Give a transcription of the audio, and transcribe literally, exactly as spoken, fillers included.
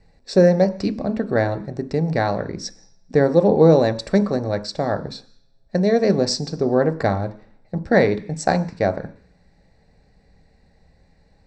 So they met deep underground in the dim galleries, their little oil lamps twinkling like stars, and there they listened to the word of God and prayed and sang together.